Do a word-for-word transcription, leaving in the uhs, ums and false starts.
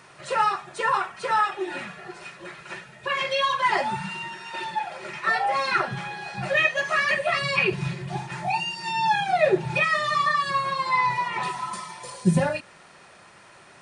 Chop, chop, chop. Put in the oven. And down. Flip the pancake. Woo! Yay! Zoe.